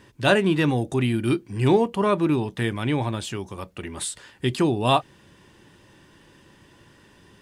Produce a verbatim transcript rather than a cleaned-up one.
誰にでも起こりうる尿トラブルをテーマにお話を伺っております。え今日は